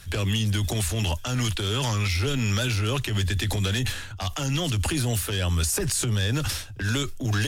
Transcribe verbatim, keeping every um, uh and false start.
Permis de confondre un auteur, un jeune majeur qui avait été condamné à un an de prison ferme. Cette semaine, le ou les